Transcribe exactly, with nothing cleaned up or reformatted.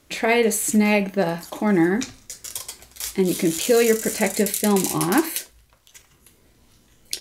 try to snag the corner, and you can peel your protective film off.